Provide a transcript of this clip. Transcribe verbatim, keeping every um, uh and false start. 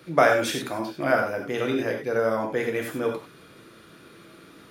Bij een schietkrant. Nou ja, Berlin heb ik er al een beetje informeel